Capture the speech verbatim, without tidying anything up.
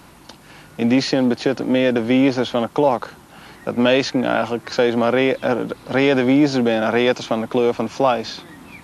In die zin betreft het meer de wijzers van de klok. Dat mensen eigenlijk steeds maar reëerde wijzers zijn, reëerders van de kleur van het vlees.